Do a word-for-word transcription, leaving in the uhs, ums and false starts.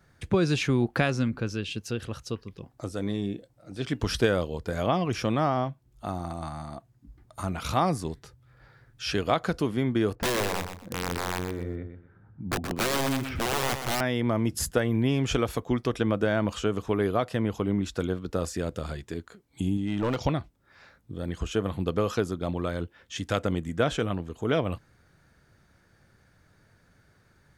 יש פה איזשהו קזם כזה שצריך לחצות אותו. אז אני, אז יש לי פה שתי הערות. ההערה הראשונה, ההנחה הזאת, שרק הטובים ביותר, בוגרים שנתיים המצטיינים של הפקולטות למדעי המחשב וכולי, רק הם יכולים להשתלב בתעשיית ההייטק, היא לא נכונה. ואני חושב, אנחנו נדבר אחרי זה גם אולי על שיטת המדידה שלנו וכולי, אבל